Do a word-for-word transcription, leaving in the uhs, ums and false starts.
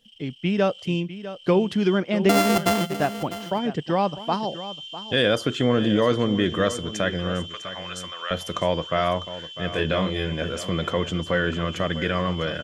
a beat up team go to the rim, and they at that point try to draw the foul. Yeah, that's what you want to do. You always want to be aggressive attacking the rim, put the onus on the refs to call the foul. And if they don't, then that's when the coach and the players, you know, try to get on them. But